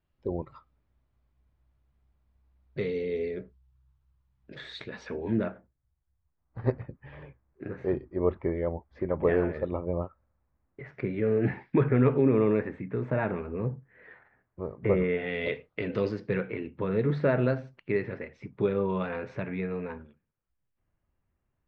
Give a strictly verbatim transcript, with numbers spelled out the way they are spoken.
de una. Eh, es la segunda. No sé. ¿Y, y por qué, digamos, si no puedes Ya, a usar ver, las demás? es que yo, bueno, no, uno no necesita usar armas, ¿no? Bu- Bueno, Eh, entonces, pero el poder usarlas, ¿qué quieres hacer? Si puedo avanzar bien una,